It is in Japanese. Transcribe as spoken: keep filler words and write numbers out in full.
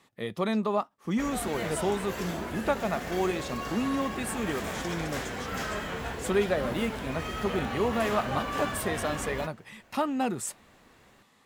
えー、トレンドは富裕層や相続人、豊かな高齢者の運用手数料が収入の中心。それ以外は利益がなく、特に両替は全く生産性がなく、単なる